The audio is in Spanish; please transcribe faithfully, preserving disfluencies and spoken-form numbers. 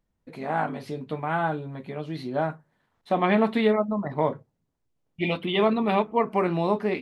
que, ah, me siento mal, me quiero suicidar. O sea, más bien lo estoy llevando mejor. Y lo estoy llevando mejor por, por el modo que